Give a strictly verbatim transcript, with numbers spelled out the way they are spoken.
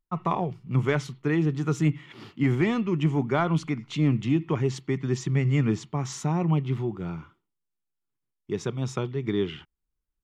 Natal. No verso três é dito assim: e vendo, divulgaram os que lhe tinham dito a respeito desse menino. Eles passaram a divulgar. E essa é a mensagem da igreja.